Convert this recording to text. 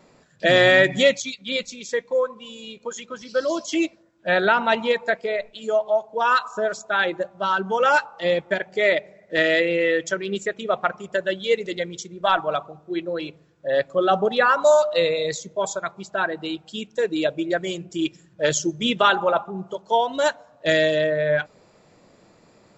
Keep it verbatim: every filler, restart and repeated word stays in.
Eh, dieci secondi così così veloci. Eh, la maglietta che io ho qua, First Tide Valvola, eh, perché eh, c'è un'iniziativa partita da ieri degli amici di Valvola con cui noi eh, collaboriamo, eh, si possono acquistare dei kit, dei abbigliamenti eh, su b valvola punto com, eh,